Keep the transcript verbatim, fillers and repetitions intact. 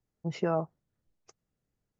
我需要